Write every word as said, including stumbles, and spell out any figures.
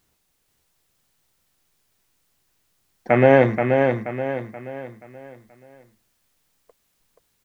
تمام تمام تمام تمام تمام تمام.